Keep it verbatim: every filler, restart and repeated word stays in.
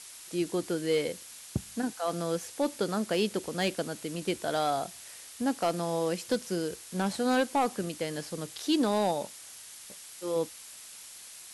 っていうことで、なんかあの、スポットなんかいいとこないかなって見てたら、なんかあの、一つ、ナショナルパークみたいな、その木の、えっと、